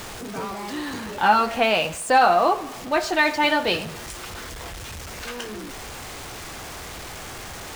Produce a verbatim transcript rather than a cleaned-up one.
Okay, so what should our title be?